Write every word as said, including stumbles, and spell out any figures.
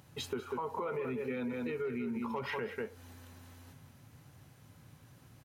Franco-américaine Evelyn Crochet.